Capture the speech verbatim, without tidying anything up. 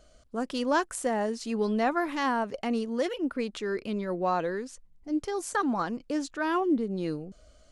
Lucky Luck says you will never have any living creature in your waters until someone is drowned in you.